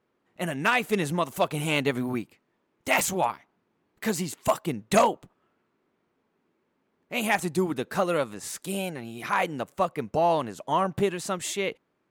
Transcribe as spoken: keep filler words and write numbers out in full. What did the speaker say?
and a knife in his motherfucking hand every week. That's why. Because he's fucking dope. Ain't have to do with the color of his skin and he hiding the fucking ball in his armpit or some shit.